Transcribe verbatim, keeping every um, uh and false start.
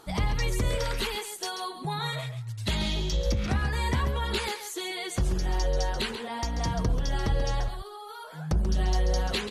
Every single kiss, the one thing rolling off my lips is ooh la la, ooh la la, ooh la la, ooh la la, ooh